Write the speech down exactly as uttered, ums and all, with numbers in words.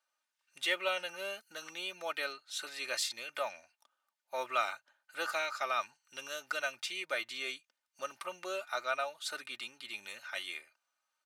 जेब्ला नोङो नोंनि मडेल सोरजिगासिनो दं, अब्ला रोखा खालाम नोङो गोनांथि बायदियै मोनफ्रोमबो आगानाव सोरगिदिं गिदिंनो हायो।